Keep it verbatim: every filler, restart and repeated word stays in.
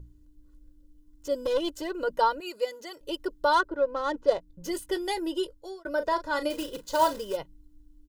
चेन्नई च मकामी व्यंजन इक पाक रोमांच ऐ जिस कन्नै मिगी होर मता खाने दी इच्छा होंदी ऐ।